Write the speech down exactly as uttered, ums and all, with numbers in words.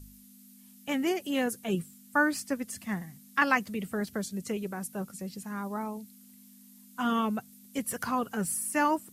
And there is a first of its kind. I like to be the first person to tell you about stuff because that's just how I roll. Um, it's called a self